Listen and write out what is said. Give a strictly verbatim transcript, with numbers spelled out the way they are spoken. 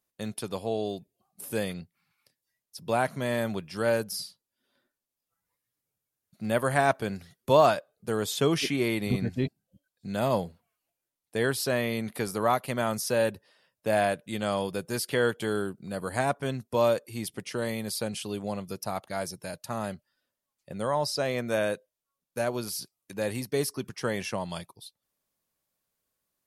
into the whole thing. It's a black man with dreads. Never happened, but they're associating. No, they're saying, because The Rock came out and said that, you know, that this character never happened, but he's portraying essentially one of the top guys at that time. And they're all saying that that was that he's basically portraying Shawn Michaels.